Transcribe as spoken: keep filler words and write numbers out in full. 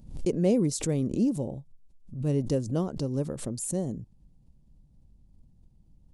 It may restrain evil, but it does not deliver from sin.